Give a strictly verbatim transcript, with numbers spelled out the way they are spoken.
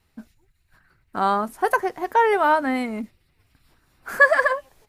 아, 살짝 헷- 헷갈릴만 하네.